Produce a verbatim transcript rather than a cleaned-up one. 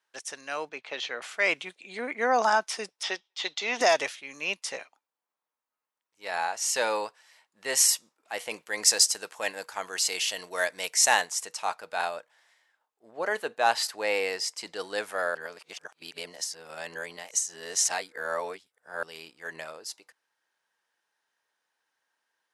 It's a no because you're afraid. You you're you're allowed to to to do that if you need to. Yeah, so this, I think, brings us to the point in the conversation where it makes sense to talk about what are the best ways to deliver your nose. Because